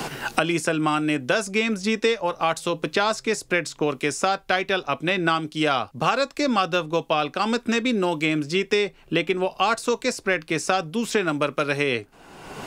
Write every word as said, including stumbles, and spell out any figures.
अली सलमान ने दस गेम्स जीते और आठ सौ पचास के स्प्रेड स्कोर के साथ टाइटल अपने नाम किया। भारत के माधव गोपाल कामत ने भी नौ गेम्स जीते, लेकिन वो आठ सौ के स्प्रेड के साथ दूसरे नंबर पर रहे।